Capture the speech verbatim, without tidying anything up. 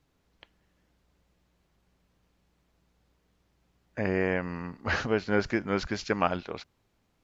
Em, pues no es que, no es que esté mal, o sea,